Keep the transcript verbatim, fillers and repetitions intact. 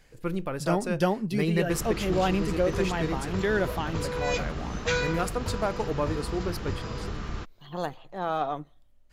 V první padesátce nejnebezpečnější. Okay, well, I need to go through my binder to find the card I want. Neměla jsi tam třeba jako obavy o svou bezpečnost? Hele, uh,